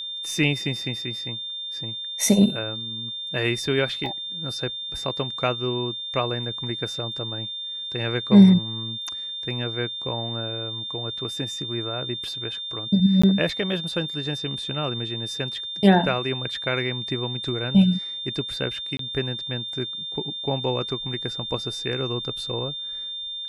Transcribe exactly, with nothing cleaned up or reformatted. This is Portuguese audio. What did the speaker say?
Sim, sim, sim, sim, sim, sim. Sim, Ahm, é isso, eu acho que, não sei, salta um bocado para além da comunicação também. Tem a ver uhum, com, tem a ver com, ahm, com a tua sensibilidade e perceberes que pronto. uhum, Acho que é mesmo só inteligência emocional, imagina, sentes que yeah, está ali uma descarga emotiva muito grande sim, e tu percebes que independentemente de qu- quão boa a tua comunicação possa ser ou da outra pessoa,